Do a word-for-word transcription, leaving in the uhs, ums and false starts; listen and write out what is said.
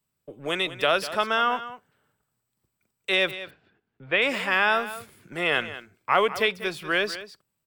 when it when does, it does come, come out, out if, if they have, man, I would, I would take, take this risk, risk